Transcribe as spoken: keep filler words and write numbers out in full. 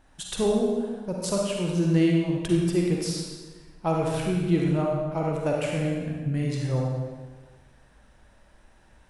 I was told that such was the name of two tickets out of three given up out of that train at Maze Hill.